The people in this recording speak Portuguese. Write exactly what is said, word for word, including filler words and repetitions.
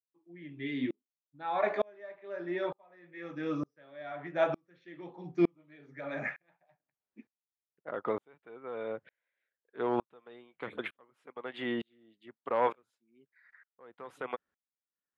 o e-mail. Na hora que eu olhei aquilo ali, eu falei, meu Deus do céu, é, a vida adulta chegou com tudo mesmo, galera. Ah, com certeza. É. Eu também, questão de semana de, de, de prova, assim, ou então semana